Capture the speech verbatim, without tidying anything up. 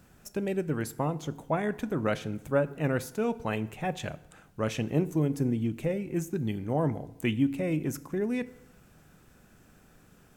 estimated the response required to the Russian threat and are still playing catch-up. Russian influence in the U K is the new normal. The U K is clearly a